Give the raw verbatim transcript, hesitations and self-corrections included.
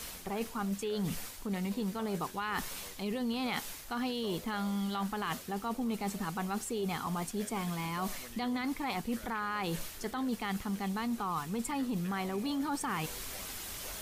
ไร้ความจริงคุณอนุทินก็เลยบอกว่าไอ้เรื่องนี้เนี่ยก็ให้ทางรองปลัดแล้วก็ผู้อำนวยการสถาบันวัคซีนเนี่ยออกมาชี้แจงแล้วดังนั้นใครอภิปรายจะต้องมีการทำการบ้านก่อนไม่ใช่เห็นไมค์แล้ววิ่งเข้าใส่